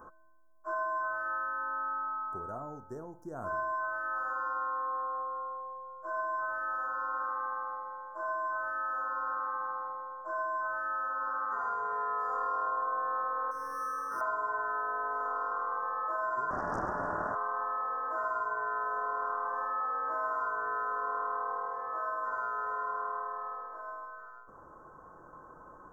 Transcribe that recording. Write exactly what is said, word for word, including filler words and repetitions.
Coral Del Chiaro.